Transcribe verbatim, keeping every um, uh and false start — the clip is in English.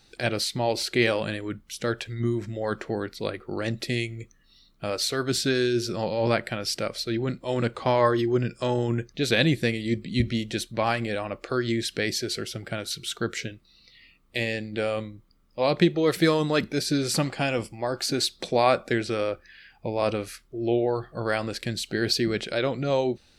at a small scale, and it would start to move more towards like renting uh, services, all, all that kind of stuff. So you wouldn't own a car, you wouldn't own just anything. You'd you'd be just buying it on a per use basis or some kind of subscription. And um, a lot of people are feeling like this is some kind of Marxist plot. There's a a lot of lore around this conspiracy, which I don't know